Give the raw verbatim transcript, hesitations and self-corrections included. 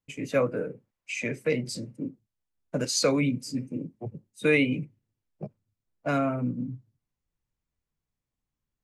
学校的学费制度，它的收益制度，所以，嗯，